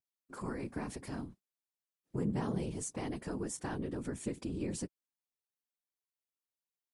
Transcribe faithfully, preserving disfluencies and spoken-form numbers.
Coreográfico. When Ballet Hispánico was founded over fifty years ago,